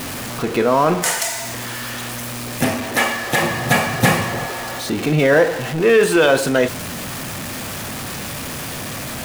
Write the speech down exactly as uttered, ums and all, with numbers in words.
Click it on. So you can hear it. It is uh, some nice